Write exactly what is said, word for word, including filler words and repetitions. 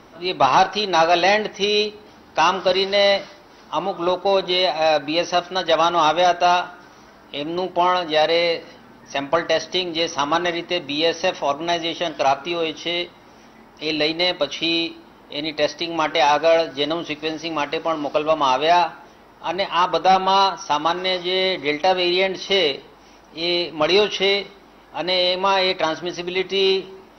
ये બહારથી નાગાલેન્ડથી કામ કરીને અમુક લોકો જે બીએસએફના જવાનો આવ્યા હતા એમનું પણ જ્યારે સેમ્પલ ટેસ્ટિંગ જે સામાન્ય રીતે બીએસએફ ઓર્ગેનાઇઝેશન કરાવતી હોય છે એ લઈને પછી એની ટેસ્ટિંગ માટે આગળ જેનોમ સિક્વેન્સિંગ માટે પણ મોકલવામાં આવ્યા અને આ બધામાં સામાન્ય જે ડેલ્ટા વેરિયન્ટ છે એ મળ્યો છે અને એમાં એ ટ્રાન્સમિસિબિલિટી